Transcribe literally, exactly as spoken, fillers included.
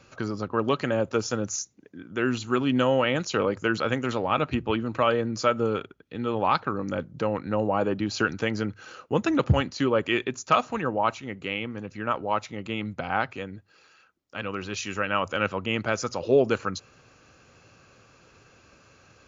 because it's like we're looking at this and it's there's really no answer. Like there's I think there's a lot of people even probably inside the into the locker room that don't know why they do certain things. And one thing to point to, like it, it's tough when you're watching a game and if you're not watching a game back, and I know there's issues right now with N F L Game Pass, that's a whole different